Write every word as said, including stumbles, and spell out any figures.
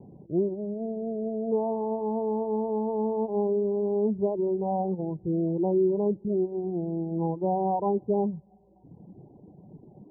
إنا أنزلناه في ليلة مباركة